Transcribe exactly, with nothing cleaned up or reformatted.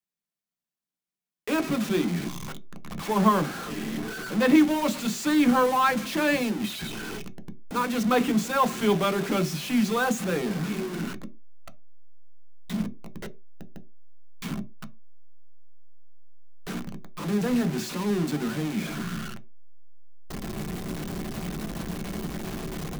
empathy for her, and that he wants to see her life changed, not just make himself feel better because she's less than. I mean, they had the stones in their hand.